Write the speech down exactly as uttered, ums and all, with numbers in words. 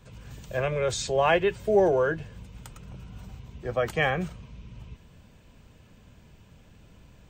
and I'm going to slide it forward if I can.